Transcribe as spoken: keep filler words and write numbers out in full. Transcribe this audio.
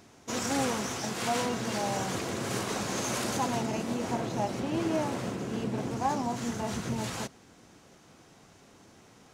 Грибу расположена самые дорогие хорошие отели, и пропиваем можно даже немножко